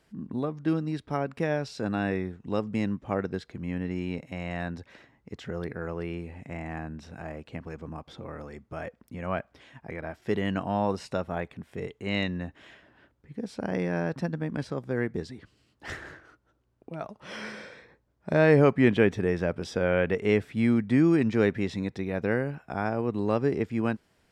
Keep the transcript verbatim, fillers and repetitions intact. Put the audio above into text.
love doing these podcasts and I love being part of this community, and it's really early and I can't believe I'm up so early, but you know what? I gotta fit in all the stuff I can fit in because I uh, tend to make myself very busy. Well, I hope you enjoyed today's episode. If you do enjoy piecing it together, I would love it if you went